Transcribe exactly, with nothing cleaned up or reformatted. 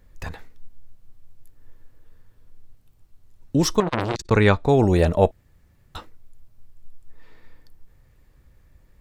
Uskonnon historia koulujen op